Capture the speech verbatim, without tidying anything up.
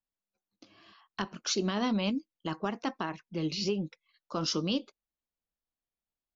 Aproximadament la quarta part del zinc consumit